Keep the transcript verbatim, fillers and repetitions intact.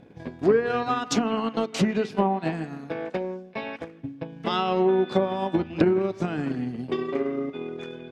Well, I turned the key this morning. My old car wouldn't do a thing.